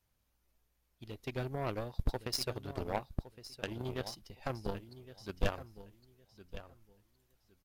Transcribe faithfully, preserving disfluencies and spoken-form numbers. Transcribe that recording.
Il est également alors professeur de droit à l'université Humboldt de Berne.